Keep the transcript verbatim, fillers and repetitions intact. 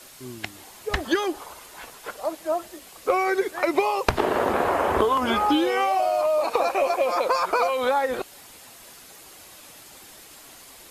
Yo! Achter, achter! Nee, hij valt! Oh, ja! Oh, rijden!